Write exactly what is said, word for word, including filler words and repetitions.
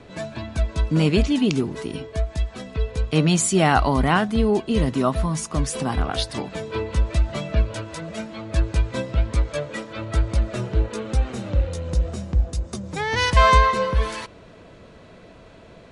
Nevidljivi ljudi. Emisija o radiju i radiofonskom stvaralaštvu.